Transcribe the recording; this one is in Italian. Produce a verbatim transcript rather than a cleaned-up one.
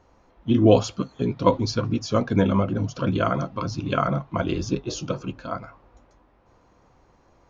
Il Wasp entrò in servizio anche nella marina australiana, brasiliana, malese e sudafricana.